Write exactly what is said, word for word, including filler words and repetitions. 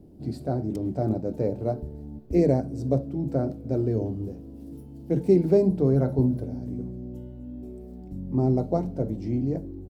stadi lontana da terra, era sbattuta dalle onde, perché il vento era contrario. Ma alla quarta vigilia